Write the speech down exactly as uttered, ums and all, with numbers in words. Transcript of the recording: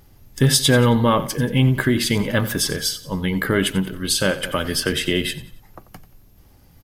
This journal marked an increasing emphasis on the encouragement of research by the association.